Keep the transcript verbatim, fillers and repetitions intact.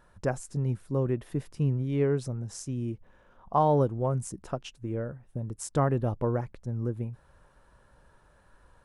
Destiny floated fifteen years on the sea. All at once it touched the earth, and it started up erect and living.